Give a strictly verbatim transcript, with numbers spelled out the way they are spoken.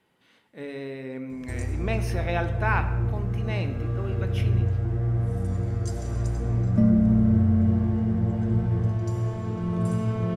eh, immense realtà, continenti dove i vaccini...